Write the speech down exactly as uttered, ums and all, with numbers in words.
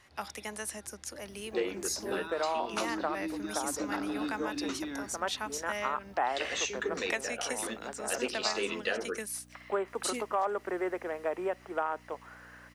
auch die ganze Zeit so zu erleben und zu lernen, weil für mich ist so meine Yogamatte, ich habe da so ein Schafsfell und ganz viel Kissen und so, ist mittlerweile so ein richtiges Questo protocollo prevede che venga riattivato